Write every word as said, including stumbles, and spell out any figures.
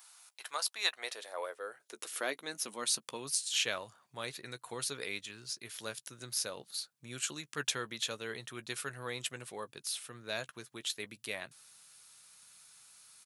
It must be admitted, however, that the fragments of our supposed shell might, in the course of ages, if left to themselves, mutually perturb each other into a different arrangement of orbits from that with which they began.